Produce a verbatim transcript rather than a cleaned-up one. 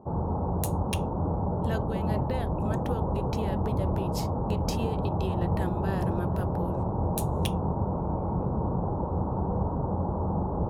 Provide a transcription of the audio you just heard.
Lagweng adek ma twakgi tye abic abic gitye i dye latambara ma papul.